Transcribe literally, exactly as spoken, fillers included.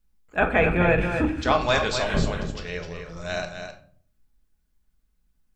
Okay, good. John Landis almost went to jail over that.